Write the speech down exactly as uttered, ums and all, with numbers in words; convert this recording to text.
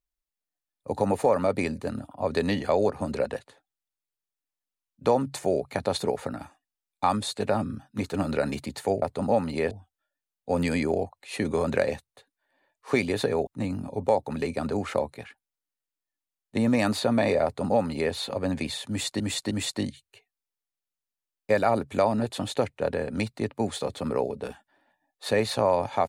och kom att forma bilden av det nya århundradet. De två katastroferna, Amsterdam nittonhundranittiotvå att de omger och New York tjugohundraett, skiljer sig åt och bakomliggande orsaker. Det gemensamma är att de omges av en viss mysti, mysti, mystik. El Al-planet som störtade mitt i ett bostadsområde sägs ha haft